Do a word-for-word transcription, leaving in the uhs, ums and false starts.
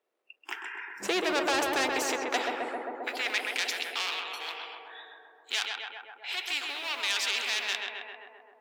Siitä me päästäänkin sitten ytimekkäästi alkuun. Ja heti huomio siihen